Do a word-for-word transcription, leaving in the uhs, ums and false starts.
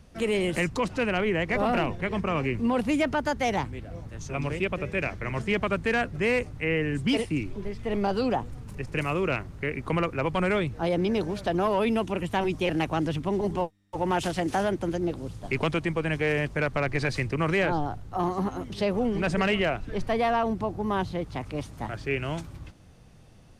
¿Crees? El coste de la vida, ¿eh? ¿Qué ha oh. comprado? ¿Qué ha comprado aquí? Morcilla patatera. Mira, la morcilla patatera, pero morcilla patatera de el bici. De Extremadura. De Extremadura. ¿Cómo la, la voy a poner hoy? Ay, a mí me gusta, no, hoy no porque está muy tierna. Cuando se ponga un poco más asentada, entonces me gusta. ¿Y cuánto tiempo tiene que esperar para que se asiente? ¿Unos días? Uh, uh, según. ¿Una semanilla? Esta ya va un poco más hecha que esta. Así, ¿no?